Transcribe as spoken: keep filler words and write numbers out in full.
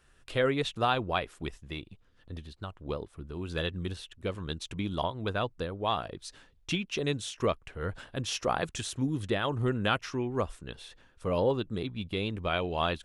Carriest thy wife with thee, and it is not well for those that administer governments to be long without their wives. Teach and instruct her, and strive to smooth down her natural roughness, for all that may be gained by a wise